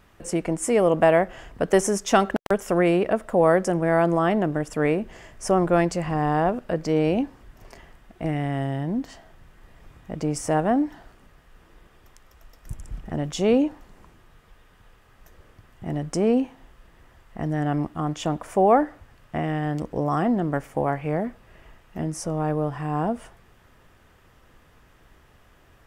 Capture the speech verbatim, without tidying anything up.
so you can see a little better, but this is chunk number three of chords, and we're on line number three. So I'm going to have a D and a D seven and a G and a D, and then I'm on chunk four and line number four here, and so I will have